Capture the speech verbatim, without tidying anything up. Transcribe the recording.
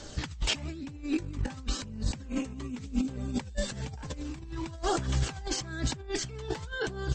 天意到心碎。爱你我犯下痴情的